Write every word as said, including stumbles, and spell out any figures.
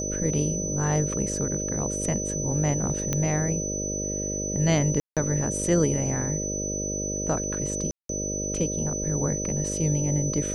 pretty, lively sort of girls sensible men often marry, and then discover how silly they are, thought Christie, taking up her work and assuming an indifferent